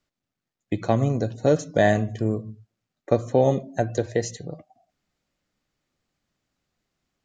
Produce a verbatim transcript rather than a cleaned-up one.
becoming the first band to perform at the festival.